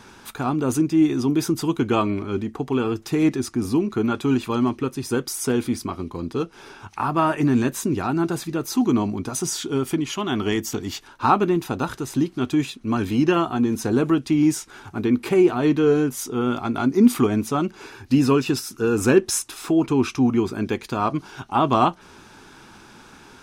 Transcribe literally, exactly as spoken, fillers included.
kam, da sind die so ein bisschen zurückgegangen. Die Popularität ist gesunken, natürlich, weil man plötzlich selbst Selfies machen konnte. Aber in den letzten Jahren hat das wieder zugenommen und das ist, äh, finde ich, schon ein Rätsel. Ich habe den Verdacht, das liegt natürlich mal wieder an den Celebrities, an den K-Idols, äh, an, an Influencern, die solches äh, Selbstfotostudios entdeckt haben. Aber